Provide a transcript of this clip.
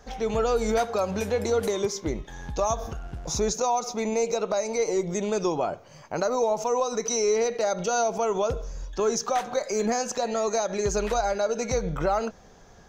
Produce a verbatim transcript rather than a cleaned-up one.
Tomorrow you have completed your daily spin, तो आप फिर से और स्पिन नहीं कर पाएंगे एक दिन में दो बार। एंड अभी ऑफर वॉल देखिए, ये है टैप जॉय ऑफर वॉल, तो इसको आपको इनहेंस करना होगा एप्लीकेशन को। एंड अभी देखिए ग्रांड